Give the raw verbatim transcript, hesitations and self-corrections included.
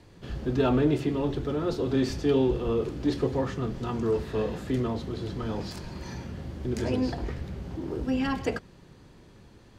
that there are many female entrepreneurs, or there is still a disproportionate number of uh, females versus males in the business? I mean, we have to